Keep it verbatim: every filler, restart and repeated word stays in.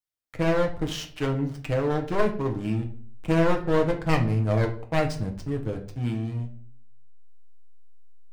Carol Christians carol joyfully, carol for the coming of Christ's nativity.